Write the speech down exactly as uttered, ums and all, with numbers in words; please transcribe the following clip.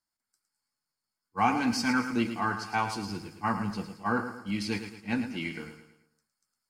Rodman Center for the Arts houses the departments of art, music, and theater.